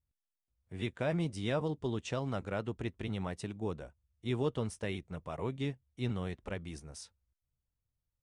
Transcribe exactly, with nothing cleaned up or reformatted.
Веками дьявол получал награду «Предприниматель года», и вот он стоит на пороге и ноет про бизнес.